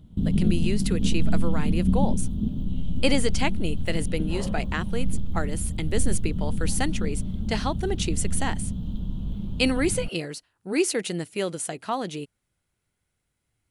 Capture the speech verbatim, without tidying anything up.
that can be used to achieve a variety of goals. It is a technique that has been used by athletes, artists, and business people for centuries to help them achieve success. In recent years, research in the field of psychology